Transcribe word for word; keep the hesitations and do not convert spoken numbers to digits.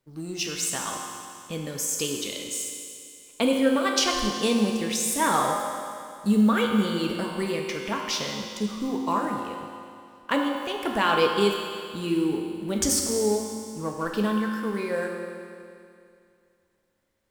lose yourself in those stages. And if you're not checking in with yourself, you might need a reintroduction to who are you. I mean, think about it. If you went to school, you were working on your career,